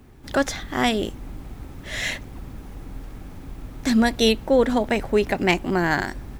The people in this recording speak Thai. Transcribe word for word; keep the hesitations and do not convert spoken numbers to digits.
ก็ใช่แต่เมื่อกี้กูโทรไปคุยกับแม็กมา